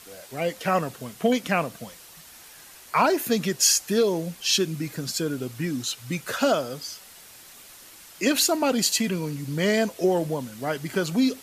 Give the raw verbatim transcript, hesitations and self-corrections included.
that, right? Counterpoint, point, counterpoint. I think it still shouldn't be considered abuse because if somebody's cheating on you, man or woman, right? Because we